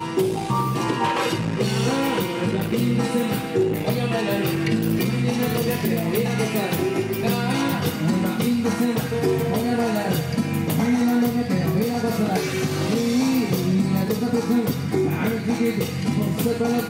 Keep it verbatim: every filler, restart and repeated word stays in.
Voy a bailar, voy a gozar.